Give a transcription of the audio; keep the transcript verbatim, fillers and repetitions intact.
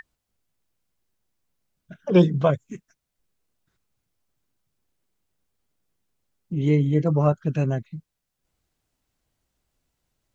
अरे भाई, ये ये तो बहुत खतरनाक है.